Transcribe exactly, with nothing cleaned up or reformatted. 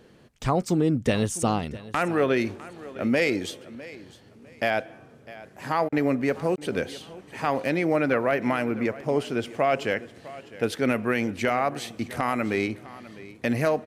Councilman Dennis Zine. I'm really amazed at how anyone would be opposed to this, how anyone in their right mind would be opposed to this project that's going to bring jobs, economy, and help